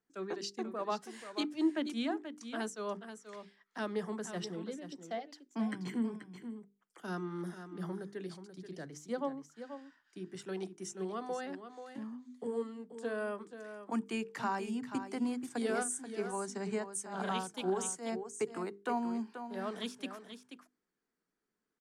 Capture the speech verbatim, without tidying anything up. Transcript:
Da wieder stimmt. Aber ich bin bei dir. Bei dir. Also, also äh, wir haben eine sehr schnelllebige Zeit. ähm, wir haben natürlich die Digitalisierung, die beschleunigt das noch einmal. Und, äh, und die K I, bitte nicht vergessen, ja, die was ja jetzt eine große Bedeutung. Ja, und richtig, und richtig